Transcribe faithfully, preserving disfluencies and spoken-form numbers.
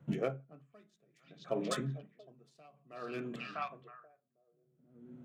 and freight station at Colton on the South Maryland